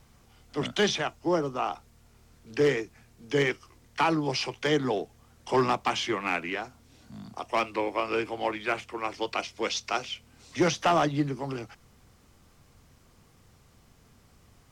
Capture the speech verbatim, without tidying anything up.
¿Usted se acuerda de, de Calvo Sotelo con la Pasionaria? Cuando, cuando dijo morirás con las botas puestas. Yo estaba allí en el Congreso.